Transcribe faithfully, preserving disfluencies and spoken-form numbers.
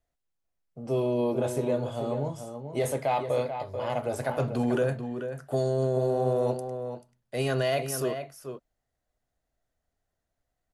do Graciliano Ramos. E essa capa é maravilhosa, essa capa dura, com em anexo